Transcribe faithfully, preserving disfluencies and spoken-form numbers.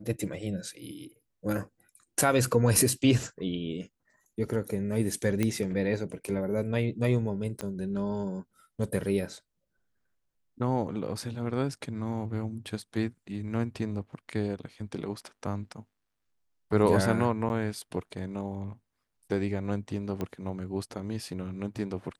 ya te imaginas. Y bueno, sabes cómo es Speed y yo creo que no hay desperdicio en ver eso, porque la verdad no hay, no hay un momento donde no, no te rías. No, la- o sea, la verdad es que no veo mucho Speed y no entiendo por qué a la gente le gusta tanto. Pero, o sea, Ya, no, no es porque no te diga no entiendo porque no me gusta a mí, sino no entiendo por